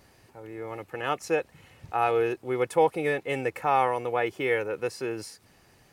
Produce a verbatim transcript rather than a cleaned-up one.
however you want to pronounce it. Uh, we were talking in the car on the way here that this is